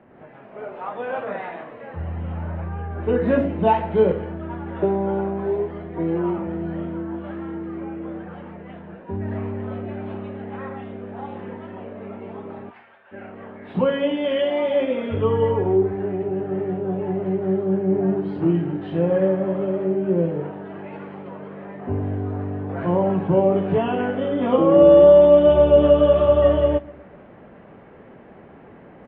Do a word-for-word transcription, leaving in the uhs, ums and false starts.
They're just that good. Swing low, sweet child, home for the county home.